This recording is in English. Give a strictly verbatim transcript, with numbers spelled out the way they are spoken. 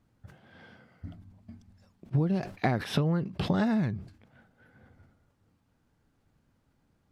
What an excellent plan.